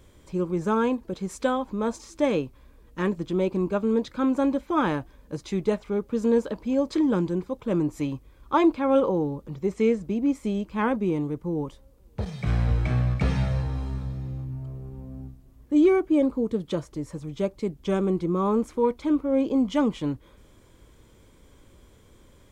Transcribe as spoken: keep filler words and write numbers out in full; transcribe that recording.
He'll resign, but his staff must stay, and the Jamaican government comes under fire as two death row prisoners appeal to London for clemency. I'm Carol Orr, and this is B B C Caribbean Report. The European Court of Justice has rejected German demands for a temporary injunction